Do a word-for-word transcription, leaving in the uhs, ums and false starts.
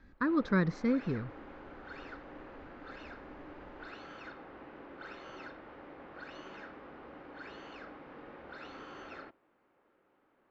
I will try to save you.